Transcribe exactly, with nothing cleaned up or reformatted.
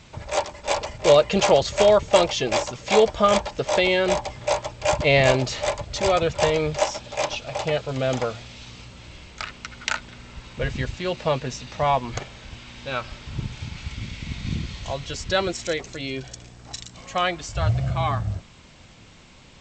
well, it controls four functions: the fuel pump, the fan, and two other things which I can't remember. But if your fuel pump is the problem, now I'll just demonstrate for you trying to start the car.